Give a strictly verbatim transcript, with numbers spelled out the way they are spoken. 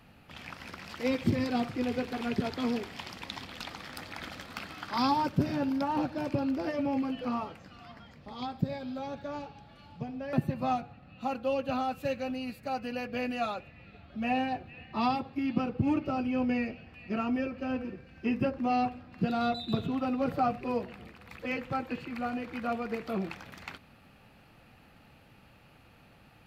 एक शहर आपकी नजर करना चाहता हूं। हाथ है अल्लाह का, बंदा है मोमन का हाथ। हाथ है अल्लाह का, बंदा है सिफात, हर दो जहां से गनी इसका दिले बेनियाद। मैं आपकी भरपूर तालियों में ग्रामीण कद्र इज्जतमाब जनाब मसूद अनवर साहब को स्टेज पर तशरीफ लाने की दावत देता हूं।